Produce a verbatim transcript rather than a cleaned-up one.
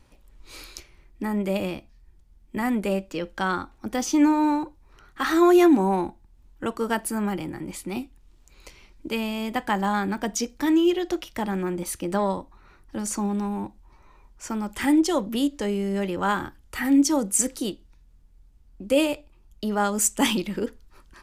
なんで、なんでっていうか、私の母親もろくがつ生まれなんですね。で、だからなんか実家にいる時からなんですけど、その、その誕生日というよりは誕生月で祝うスタイル